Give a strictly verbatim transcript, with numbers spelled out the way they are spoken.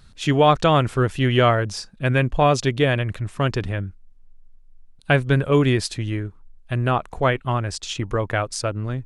She walked on for a few yards, and then paused again and confronted him. "I've been odious to you, and not quite honest," she broke out suddenly.